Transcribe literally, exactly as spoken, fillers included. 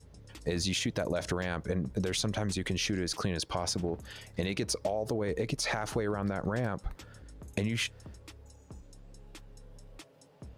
is you shoot that left ramp, and there's sometimes you can shoot it as clean as possible, and it gets all the way, it gets halfway around that ramp, and you sh